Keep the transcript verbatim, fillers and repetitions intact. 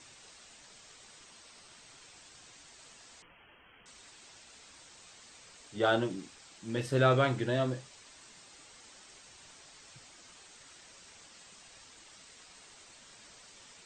Yani mesela ben Güney Amerika...